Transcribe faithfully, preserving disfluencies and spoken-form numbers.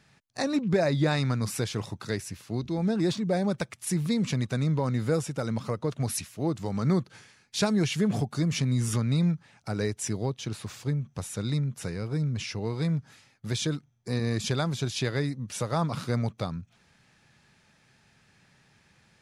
אין לי בעיה עם הנושא של חוקרי ספרות, הוא אומר, יש לי בעיה עם התקציבים שניתנים באוניברסיטה למחלקות כמו ספרות ואומנות, שם יושבים חוקרים שניזונים על היצירות של סופרים, פסלים, ציירים, משוררים, ושל, אה, שלם ושל שירי בשרם אחרי מותם.